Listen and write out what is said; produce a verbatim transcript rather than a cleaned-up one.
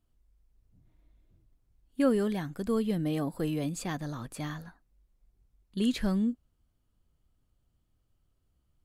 又有两个多月没有回原下的老家了，离城